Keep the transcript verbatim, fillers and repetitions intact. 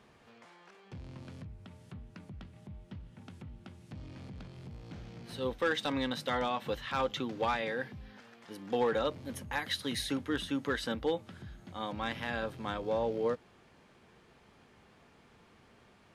So first I'm going to start off with how to wire this board up. It's actually super super simple. Um, I have my wall wart